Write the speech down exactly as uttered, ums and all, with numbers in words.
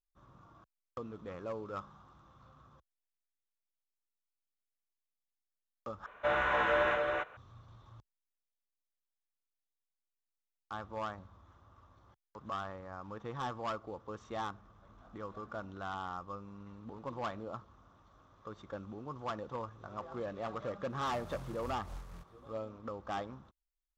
Không được để lâu được. Hai voi. Một bài mới thấy hai voi của Persian. Điều tôi cần là vâng bốn con voi nữa. Tôi chỉ cần bốn con voi nữa thôi là Ngọc Quyền em có thể cân hai trong trận thi đấu này. Vâng, đầu cánh